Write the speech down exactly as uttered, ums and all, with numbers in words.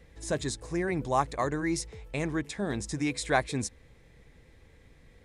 such as clearing blocked arteries and returns to the extractions.